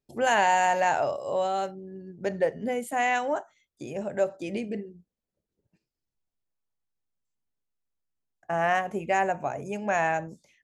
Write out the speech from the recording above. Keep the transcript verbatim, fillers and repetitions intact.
là là ở ờ, Bình Định hay sao á. Chị đợt chị đi Bình. À thì ra là vậy, nhưng mà